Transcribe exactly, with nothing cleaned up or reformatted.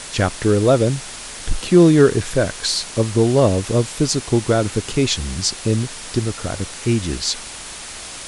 Chapter eleven. Peculiar effects of the love of physical gratifications in democratic ages.